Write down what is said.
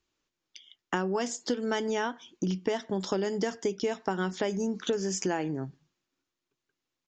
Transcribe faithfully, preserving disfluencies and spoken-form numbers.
À WrestleMania, il perd contre l'Undertaker par un Flying Clothesline.